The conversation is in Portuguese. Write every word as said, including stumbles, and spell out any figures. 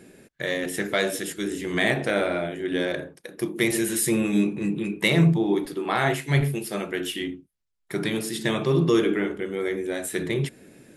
É, você faz essas coisas de meta, Júlia? Tu pensas assim em, em tempo e tudo mais? Como é que funciona pra ti? Que eu tenho um sistema todo doido pra, pra me organizar. Você tem, tipo...